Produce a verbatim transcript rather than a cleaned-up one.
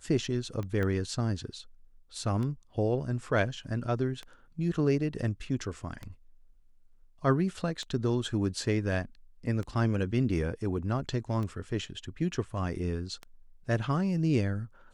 fishes of various sizes, some whole and fresh, and others mutilated and putrefying. Our reflex to those who would say that, in the climate of India, it would not take long for fishes to putrefy is, that high in the air